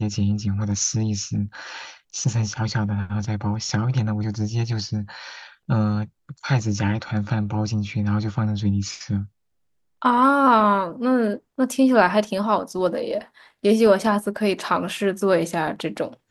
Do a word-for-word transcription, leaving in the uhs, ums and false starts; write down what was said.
也剪一剪或者撕一撕，撕成小小的，然后再包。小一点的我就直接就是，呃，筷子夹一团饭包进去，然后就放在嘴里吃。啊，那那听起来还挺好做的耶，也许我下次可以尝试做一下这种。